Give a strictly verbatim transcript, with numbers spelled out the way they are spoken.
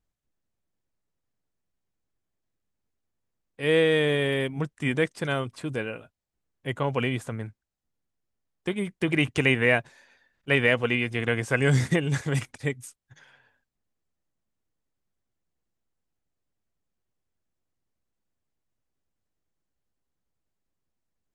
Eh, multidirectional shooter. Es como Polybius también. ¿Tú, cre- tú crees que la idea, la idea de Polybius yo creo que salió del Vectrex?